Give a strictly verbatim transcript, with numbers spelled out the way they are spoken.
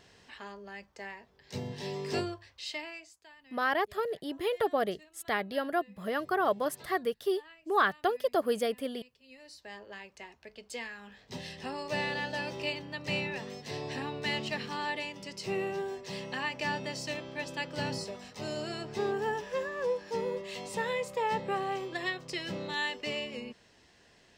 Marathon event ପରେ ଷ୍ଟାଡିୟମର ଭୟଙ୍କର ଅବସ୍ଥା ଦେଖି ମୁଁ ଆତଙ୍କିତ ହୋଇଯାଇଥିଲି।